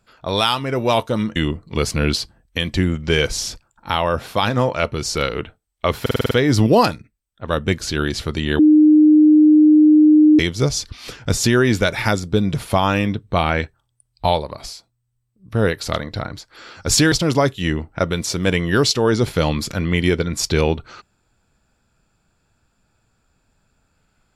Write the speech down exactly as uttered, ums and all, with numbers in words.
allow me to welcome you, listeners, into this, our final episode of phase one of our big series for the year. Saves Us, a series that has been defined by all of us. Very exciting times. A series listeners like you have been submitting your stories of films and media that instilled